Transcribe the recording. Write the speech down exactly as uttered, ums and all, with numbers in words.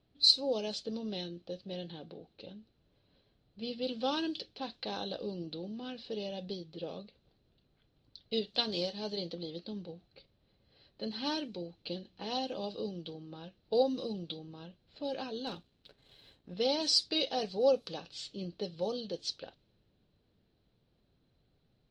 svåraste momentet med den här boken. Vi vill varmt tacka alla ungdomar för era bidrag. Utan er hade det inte blivit någon bok. Den här boken är av ungdomar, om ungdomar, för alla. Väsby är vår plats, inte våldets plats.